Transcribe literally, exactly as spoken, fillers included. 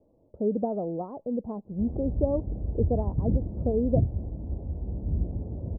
prayed about a lot in the past week or so is that I, I just pray that